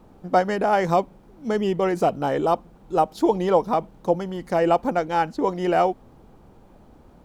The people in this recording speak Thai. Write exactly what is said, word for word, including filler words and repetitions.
ไปไม่ได้ครับไม่มีบริษัทไหนรับรับช่วงนี้หรอกครับเขาไม่มีใครรับพนักงานช่วงนี้แล้ว